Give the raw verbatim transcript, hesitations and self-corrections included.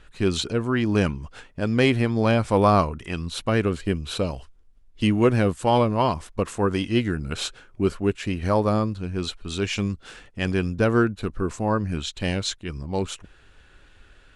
his every limb, and made him laugh aloud in spite of himself. He would have fallen off but for the eagerness with which he held on to his position and endeavored to perform his task in the most